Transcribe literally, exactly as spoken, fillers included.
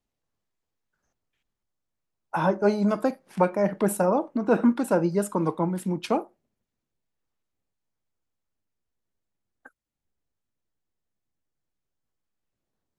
Ay, oye, ¿y no te va a caer pesado? ¿No te dan pesadillas cuando comes mucho?